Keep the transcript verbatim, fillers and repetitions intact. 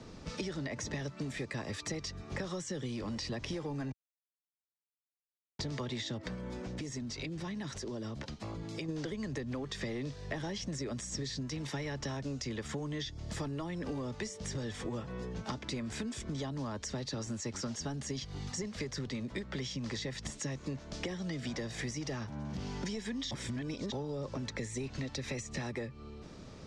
Ihren Experten für Kfz, Karosserie und Lackierungen im Bodyshop. Wir sind im Weihnachtsurlaub. In dringenden Notfällen erreichen Sie uns zwischen den Feiertagen telefonisch von neun Uhr bis zwölf Uhr. Ab dem fünften Januar zweitausendsechsundzwanzig sind wir zu den üblichen Geschäftszeiten gerne wieder für Sie da. Wir wünschen offene, frohe und gesegnete Festtage.